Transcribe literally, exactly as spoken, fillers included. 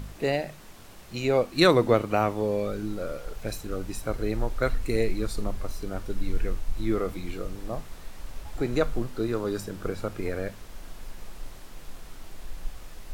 Beh, io, io lo guardavo il Festival di Sanremo perché io sono appassionato di Euro- Eurovision, no? Quindi appunto io voglio sempre sapere